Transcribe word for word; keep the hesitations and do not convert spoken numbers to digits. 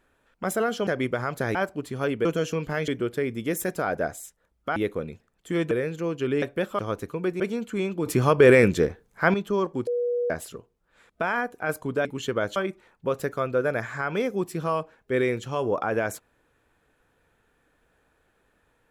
مثلا شما شبیه به هم تهیه قوطی هایی به دو تاشون پنج دو تای دیگه سه تا عدس. بعد یه کنید. توی برنج رو جلوی یک بخواد ها تکون بدین. بگین توی این قوطی ها برنجه. همینطور قوطی عدس رو. بعد از کودک گوش بچه‌ها با تکان دادن همه قوطی ها برنج ها و عدس